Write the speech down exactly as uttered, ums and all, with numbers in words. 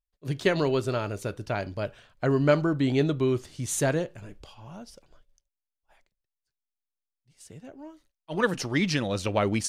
The camera wasn't on us at the time, but I remember being in the booth. He said it, and I paused. I'm like, did he say that wrong? I wonder if it's regional as to why we